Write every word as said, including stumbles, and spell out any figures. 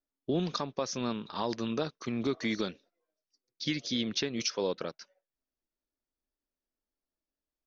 Ун кампасынын алдында күнгө күйгөн. Кир кийимчен үч бала отурат.